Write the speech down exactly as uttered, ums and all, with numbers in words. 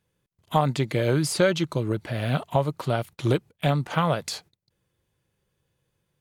Undergo surgical repair of a cleft lip and palate.